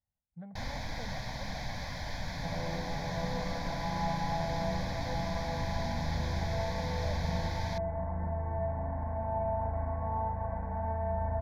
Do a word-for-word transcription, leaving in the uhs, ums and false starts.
नोंथाङा फोथायनो हागोन